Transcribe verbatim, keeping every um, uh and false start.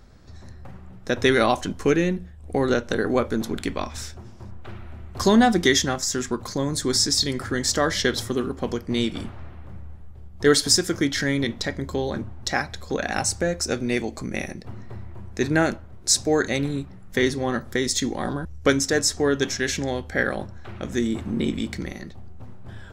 that they were often put in or that their weapons would give off. Clone navigation officers were clones who assisted in crewing starships for the Republic Navy. They were specifically trained in technical and tactical aspects of naval command. They did not sport any Phase one or Phase two armor, but instead sported the traditional apparel of the Navy command.